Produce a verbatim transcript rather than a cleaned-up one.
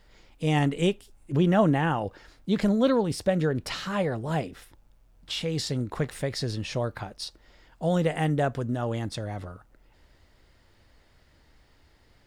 And it, we know now, you can literally spend your entire life chasing quick fixes and shortcuts, only to end up with no answer ever.